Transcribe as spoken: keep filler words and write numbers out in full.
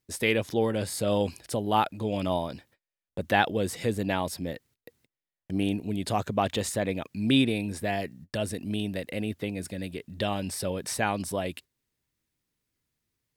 the state of Florida, so it's a lot going on. But that was his announcement. I mean, when you talk about just setting up meetings, that doesn't mean that anything is going to get done. So it sounds like